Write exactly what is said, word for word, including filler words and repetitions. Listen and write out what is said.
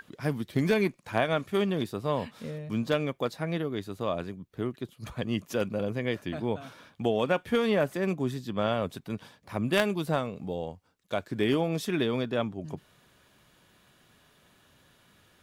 굉장히 다양한 표현력이 있어서 예. 문장력과 창의력에 있어서 아직 배울 게 좀 많이 있지 않나라는 생각이 들고 뭐 워낙 표현이야 센 곳이지만 어쨌든 담대한 구상 뭐 그러니까 그 내용 실 내용에 대한 보고